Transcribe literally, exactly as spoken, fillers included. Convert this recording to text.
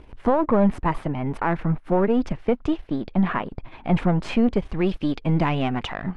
Full-grown specimens are from forty to fifty feet in height and from two to three feet in diameter.